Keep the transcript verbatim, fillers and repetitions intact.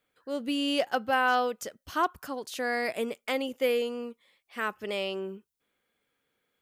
will be about pop culture and anything happening